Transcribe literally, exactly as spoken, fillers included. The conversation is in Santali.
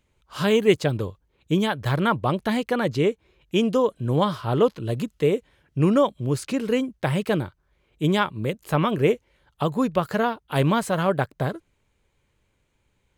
ᱦᱟᱭᱨᱮ ᱪᱟᱸᱫᱳ ! ᱤᱧᱟᱹᱜ ᱫᱷᱟᱨᱚᱱᱟ ᱵᱟᱝ ᱛᱟᱦᱮᱸ ᱠᱟᱱᱟ ᱡᱮ ᱤᱧ ᱫᱚ ᱱᱚᱶᱟ ᱦᱟᱞᱚᱛ ᱞᱟᱹᱜᱤᱫᱛᱮ ᱱᱩᱱᱟᱹᱜ ᱢᱩᱥᱠᱤᱞ ᱨᱮᱧ ᱛᱟᱦᱮᱸ ᱠᱟᱱᱟ ᱾ ᱤᱧᱟᱹᱜ ᱢᱮᱫ ᱥᱟᱢᱟᱝ ᱨᱮ ᱟᱹᱜᱩᱭ ᱵᱟᱠᱷᱨᱟ ᱟᱭᱢᱟ ᱥᱟᱨᱦᱟᱣ ᱰᱟᱠᱛᱟᱨ ᱾